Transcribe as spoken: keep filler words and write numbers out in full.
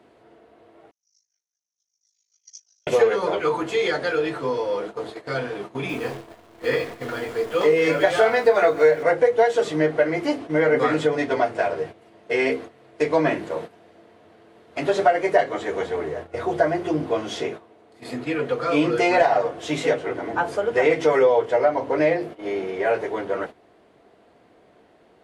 Yo lo, lo escuché y acá lo dijo el concejal Jurín, ¿eh? ¿Eh? que manifestó. Eh, que había... Casualmente, bueno, respecto a eso, si me permitís, me voy a referir bueno. un segundito más tarde. Eh, te comento. Entonces, ¿para qué está el Consejo de Seguridad? Es justamente un consejo. ¿Se sintieron tocados? Integrado, sí, sí, absolutamente. absolutamente. De hecho, lo charlamos con él y ahora te cuento.